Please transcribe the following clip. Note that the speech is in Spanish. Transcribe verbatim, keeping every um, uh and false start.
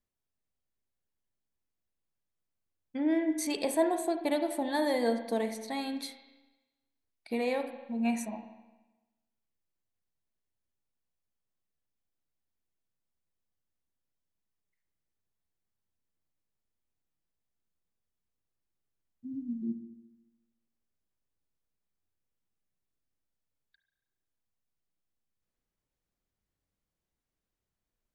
Mm, sí, esa no fue, creo que fue en la de Doctor Strange. Creo que fue en esa. Mm.